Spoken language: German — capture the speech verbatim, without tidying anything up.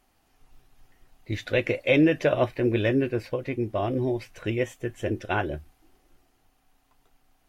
Die Strecke endete auf dem Gelände des heutigen Bahnhofs Trieste Centrale.